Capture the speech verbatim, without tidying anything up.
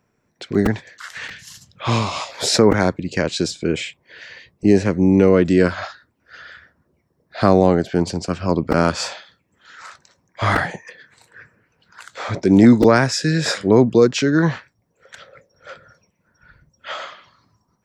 It's weird. Oh, I'm so happy to catch this fish. You guys have no idea how long it's been since I've held a bass. Alright. With the new glasses, low blood sugar.